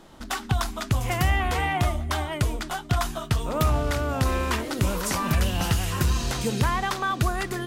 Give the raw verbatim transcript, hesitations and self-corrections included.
You light on my word.